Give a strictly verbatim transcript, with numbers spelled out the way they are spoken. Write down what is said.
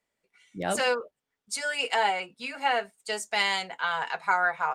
Yep. So, Julie, uh, you have just been uh, a powerhouse